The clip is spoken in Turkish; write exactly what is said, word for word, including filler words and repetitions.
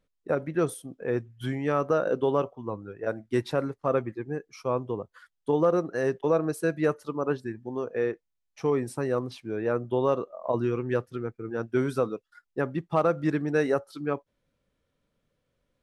Ya biliyorsun e, dünyada e, dolar kullanılıyor. Yani geçerli para birimi şu an dolar. Doların e, dolar mesela bir yatırım aracı değil. Bunu e, çoğu insan yanlış biliyor. Yani dolar alıyorum, yatırım yapıyorum. Yani döviz alıyorum. Yani bir para birimine yatırım